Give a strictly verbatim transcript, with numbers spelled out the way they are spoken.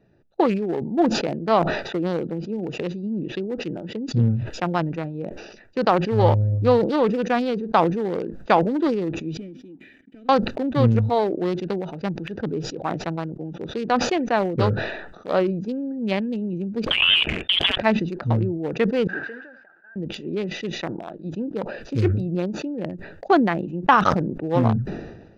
迫于我目前的所拥有的东西，因为我学的是英语，所以我只能申请相关的专业，就导致我又又有这个专业，就导致我找工作也有局限性。找到工作之后，我也觉得我好像不是特别喜欢相关的工作，所以到现在我都呃已经年龄已经不小，开始去考虑我这辈子真正想干的职业是什么，已经有其实比年轻人困难已经大很多了。